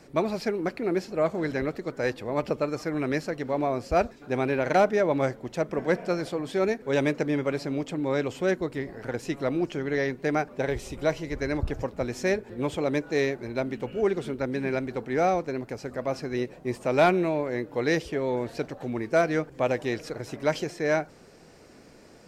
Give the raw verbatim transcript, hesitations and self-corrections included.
Vamos a hacer más que una mesa de trabajo porque el diagnóstico está hecho. Vamos a tratar de hacer una mesa que podamos avanzar de manera rápida, vamos a escuchar propuestas de soluciones. Obviamente a mí me parece mucho el modelo sueco que recicla mucho. Yo creo que hay un tema de reciclaje que tenemos que fortalecer, no solamente en el ámbito público, sino también en el ámbito privado. Tenemos que ser capaces de instalarnos en colegios, en centros comunitarios, para que el reciclaje sea